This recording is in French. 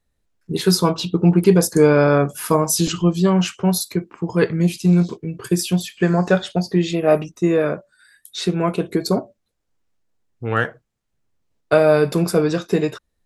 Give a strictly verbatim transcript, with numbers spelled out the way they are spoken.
Les choses sont un petit peu compliquées parce que, euh, enfin, si je reviens, je pense que pour m'éviter une, une pression supplémentaire, je pense que j'irai habiter euh, chez moi quelque temps. Ouais. Euh, donc ça veut dire télétravail.